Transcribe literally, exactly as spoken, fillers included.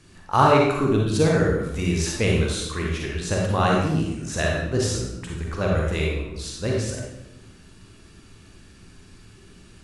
I could observe these famous creatures at my ease and listen to the clever things they say.